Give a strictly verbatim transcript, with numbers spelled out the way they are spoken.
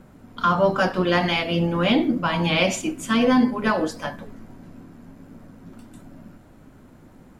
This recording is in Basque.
Abokatu lana egin nuen, baina ez zitzaidan hura gustatu.